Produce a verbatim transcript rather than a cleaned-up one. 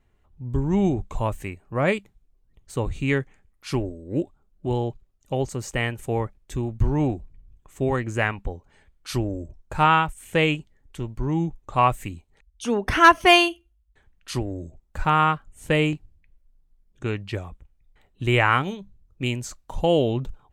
brew coffee, right? So here, 煮 will also stand for to brew. For example, 煮咖啡 to brew coffee. 煮咖啡煮咖啡 Good job. 凉 means cold